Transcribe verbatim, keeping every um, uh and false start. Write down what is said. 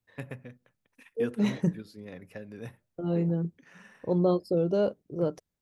Yatırım yapıyorsun yani kendine. Aynen. Ondan sonra da zaten